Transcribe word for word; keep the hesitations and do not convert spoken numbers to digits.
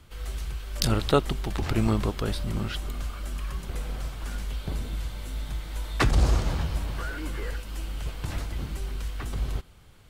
Арта тупо по прямой попасть не может.